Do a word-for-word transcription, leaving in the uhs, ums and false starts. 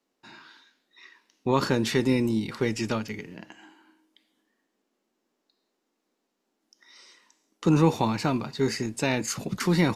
我很确定你会知道这个人，不能说皇上吧，就是在出出现